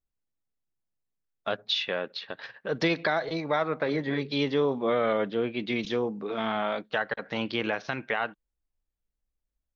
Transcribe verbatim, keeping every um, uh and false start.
अच्छा अच्छा। तो एक का एक बात बताइए, जो है कि ये जो अ, जो है कि जी जो अ, क्या कहते हैं कि लहसुन प्याज